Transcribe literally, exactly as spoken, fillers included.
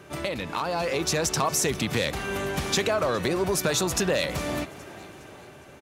and an I I H S Top Safety Pick. Check out our available specials today.